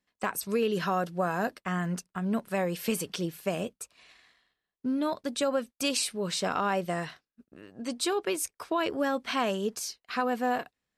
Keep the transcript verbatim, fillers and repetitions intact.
That's really hard work and I'm not very physically fit. Not the job of dishwasher either. The job is quite well paid. However,